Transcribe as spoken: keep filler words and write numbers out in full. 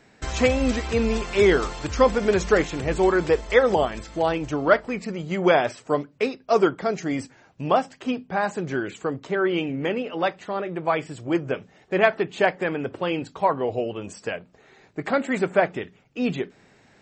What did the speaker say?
Change in the air. The Trump administration has ordered that airlines flying directly to the U S from eight other countries must keep passengers from carrying many electronic devices with them. They'd have to check them in the plane's cargo hold instead. The countries affected, Egypt,